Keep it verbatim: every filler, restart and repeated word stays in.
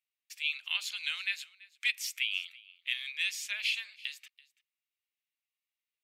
also known as Bitstein, and in this session is